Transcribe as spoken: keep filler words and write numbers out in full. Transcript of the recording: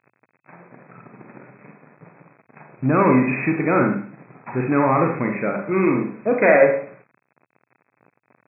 No, you just shoot the gun. There's no auto swing shot. Hmm, okay.